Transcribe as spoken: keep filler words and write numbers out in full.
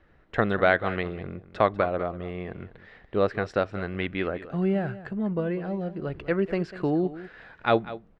turn their back on me and talk bad about me and do all that kind of stuff, and then me be like, oh yeah, come on buddy, I love you, like everything's cool. I